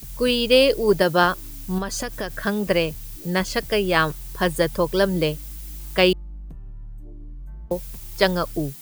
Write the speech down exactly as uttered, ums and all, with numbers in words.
ꯀꯨꯏꯔꯦ ꯎꯗꯕ, ꯃꯁꯛꯀ ꯈꯪꯗ꯭ꯔꯦ, ꯅꯁꯛꯀ ꯌꯥꯝ ꯐꯖꯊꯣꯛꯂꯝꯂꯦ, ꯀꯩ ꯆꯪꯉꯛꯎ꯫